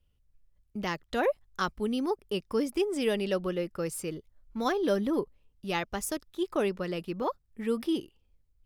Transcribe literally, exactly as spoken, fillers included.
Doctor আপুনি মোক একৈছ দিন জিৰণি ল'বলৈ কৈছিল। মই ল'লো। ইয়াৰ পাছত কি কৰিব লাগিব? ৰোগী